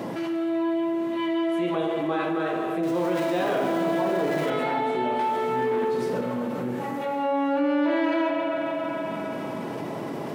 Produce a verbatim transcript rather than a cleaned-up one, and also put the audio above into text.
See, my, my, my thing's already down.